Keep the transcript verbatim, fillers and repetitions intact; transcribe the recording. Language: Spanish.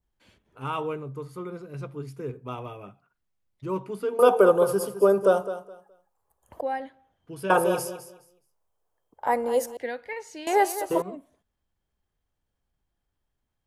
Ah, bueno, entonces solo en esa, esa pusiste. Va, va, va. Yo puse una, pero no sé si cuenta. ¿Cuál? Puse anís. Anís, creo que sí, es Sí. como